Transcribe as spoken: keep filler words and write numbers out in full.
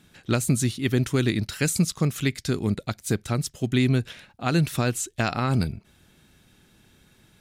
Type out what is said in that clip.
lassen sich eventuelle Interessenskonflikte und Akzeptanzprobleme allenfalls erahnen.